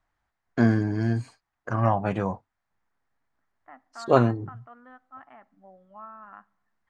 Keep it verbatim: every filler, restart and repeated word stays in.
อืมต้องลองไปดูแต่ตอนส่วนแรกตอนต้นเลือกก็แอบงงว่า